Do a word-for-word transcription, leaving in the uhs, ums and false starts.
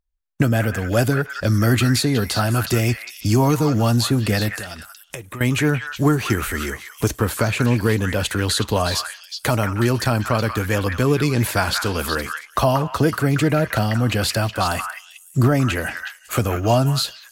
No matter the weather, emergency, or time of day, you're the ones who get it done. At Grainger, we're here for you with professional-grade industrial supplies. Count on real-time product availability and fast delivery. Call, click Grainger dot com, or just stop by. Grainger, for the ones